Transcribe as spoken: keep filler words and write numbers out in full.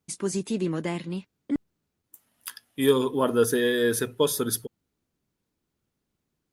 dispositivi moderni? Io, guarda, se, se posso rispondere.